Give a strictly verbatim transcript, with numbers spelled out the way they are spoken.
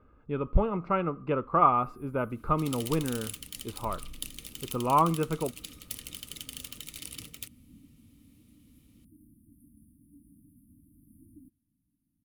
You know, the point I'm trying to get across is that becoming a winner is hard. It's a long, difficult